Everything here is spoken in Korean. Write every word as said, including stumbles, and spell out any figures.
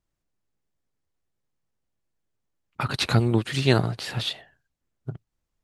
아, 그치. 강도 줄이진 않았지, 사실.